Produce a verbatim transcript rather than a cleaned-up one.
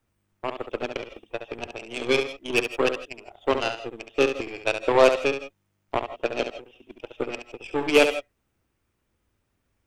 vamos a tener precipitaciones de nieve y después en las zonas de meseta y del Alto Valle vamos a tener precipitaciones de lluvia